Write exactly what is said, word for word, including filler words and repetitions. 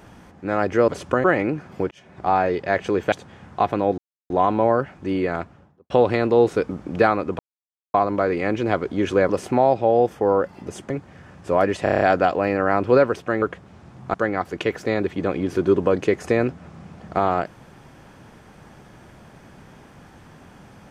And then I drilled a spring, which I actually fixed off an old lawnmower. The, uh, the pull handles that, down at the bottom by the engine have usually have a small hole for the spring. So I just had that laying around. Whatever spring work, I bring off the kickstand if you don't use the Doodlebug kickstand. Uh,